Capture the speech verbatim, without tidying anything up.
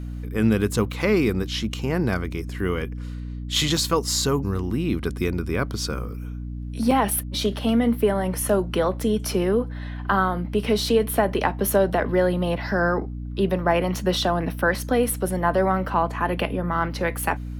and that it's okay and that she can navigate through it. She just felt so relieved at the end of the episode. Yes, she came in feeling so guilty too, um, because she had said the episode that really made her even write into the show in the first place was another one called How to Get Your Mom to Accept